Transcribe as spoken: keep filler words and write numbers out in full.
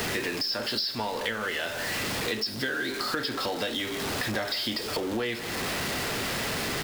it in such a small area, it's very critical that you conduct heat away